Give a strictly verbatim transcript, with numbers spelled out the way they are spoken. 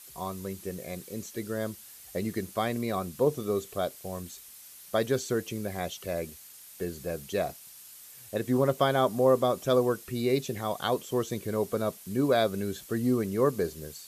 on LinkedIn and Instagram, and you can find me on both of those platforms by just searching the hashtag BizDevJeff. And if you want to find out more about Telework P H and how outsourcing can open up new avenues for you and your business,